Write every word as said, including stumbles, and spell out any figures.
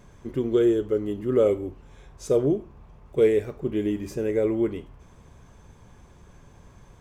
lutungoye e banggue julagu sabu koye hakkude leydi Sénégal woni